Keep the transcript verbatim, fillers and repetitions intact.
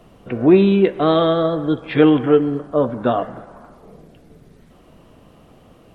We are the children of God.